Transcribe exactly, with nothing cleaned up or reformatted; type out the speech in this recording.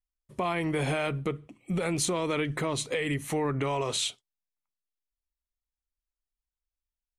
buying the hat, but then saw that it cost eighty-four dollars.